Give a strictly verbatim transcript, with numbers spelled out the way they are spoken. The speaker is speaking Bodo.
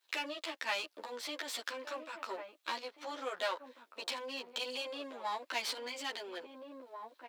टिकानि थाखाय गंसे गोसोखां खाम्फाखौ आलिपुर र'डआव बिथांनि दिल्लीनि न'आव गायसननाय जादोंमोन।